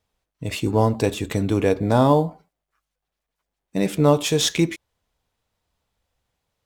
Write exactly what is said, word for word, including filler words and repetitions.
If you want that, you can do that now. And if not, just keep